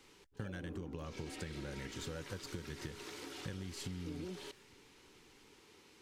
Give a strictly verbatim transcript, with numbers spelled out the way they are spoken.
turn that into a blog post, things of that nature. So that that's good that you, at least you mm-hmm.